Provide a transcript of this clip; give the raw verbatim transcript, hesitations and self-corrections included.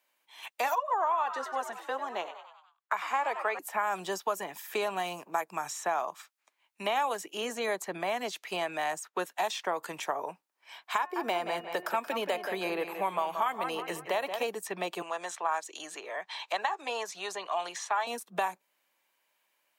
And overall, I just wasn't feeling it. I had a great time, just wasn't feeling like myself. Now it's easier to manage P M S with estro control. Happy, Happy Mammoth, Mammoth, the company, the company that created, created Hormone Harmony, Harmony, is dedicated to making women's lives easier. And that means using only science-backed